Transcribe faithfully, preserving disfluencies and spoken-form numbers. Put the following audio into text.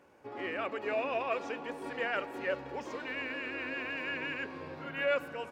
И обнявшись бессмертие ушли, трескал